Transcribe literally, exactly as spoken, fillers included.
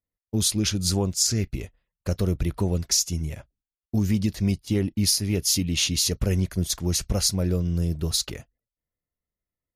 услышит звон цепи, который прикован к стене, увидит метель и свет, силящийся проникнуть сквозь просмоленные доски.